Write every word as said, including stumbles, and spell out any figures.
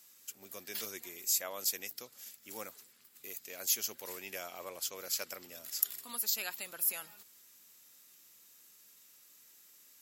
muy contentos de que se avance en esto y bueno, este, ansioso por venir a, a ver las obras ya terminadas. ¿Cómo se llega a esta inversión?